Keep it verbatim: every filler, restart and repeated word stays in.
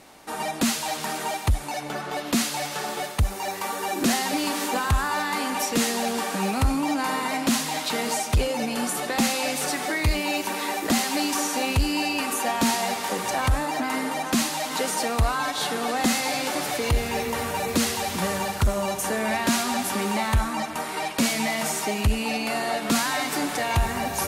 Surrounds me now in a sea of lights and dust.